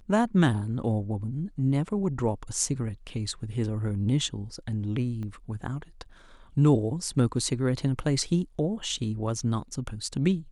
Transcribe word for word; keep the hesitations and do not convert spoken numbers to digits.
That man or woman never would drop a cigarette case with his or her initials and leave without it, nor smoke a cigarette in a place he or she was not supposed to be.